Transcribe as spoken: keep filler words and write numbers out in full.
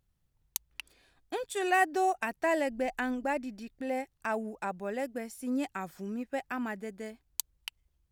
Ŋutsu la do atalegbe aŋgbaɖiɖi kple awu abɔlegbe si nye avumi ƒe amadede.